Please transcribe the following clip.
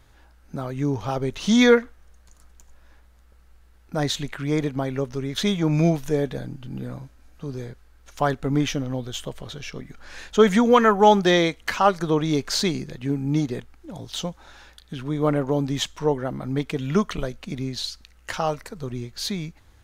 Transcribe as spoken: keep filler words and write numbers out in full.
Now you have it here, nicely created my love.exe. You move that and you know do the file permission and all the stuff as I show you. So if you want to run the calc.exe that you needed also, is we want to run this program and make it look like it is calc.exe,